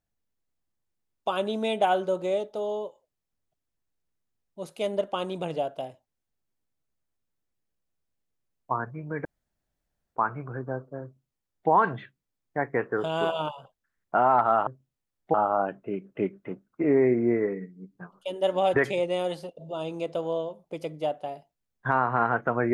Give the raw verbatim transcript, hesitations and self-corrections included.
पानी में डाल दोगे तो उसके अंदर पानी भर जाता है। पानी में पानी भर जाता है, स्पॉन्ज, क्या कहते हैं उसको? हाँ, हाँ हाँ हाँ, ठीक ठीक ठीक, ये ये के अंदर बहुत देख, छेद हैं और इसे दबाएंगे तो वो पिचक जाता है। हाँ हाँ हाँ, समझ